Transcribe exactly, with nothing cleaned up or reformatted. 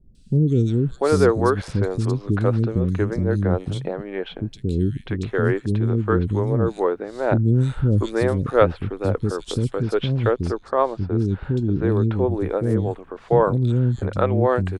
One of their worst sins was the custom of giving their guns and ammunition to carry to the first woman or boy they met, whom they impressed for that purpose by such threats or promises as they were totally unable to perform, and unwarranted